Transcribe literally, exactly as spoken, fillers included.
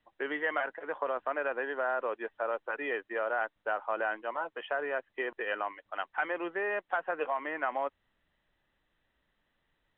به ویژه مرکز خراسان رضوی و رادیو سراسری زیارت در حال انجام است به شرطی است که اعلام میکنم. همه روزه پس از اقامه نماز